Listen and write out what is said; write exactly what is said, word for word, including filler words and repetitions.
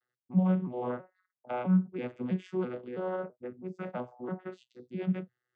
more and more. Um, we have to make sure that we are that with the health workers at the end of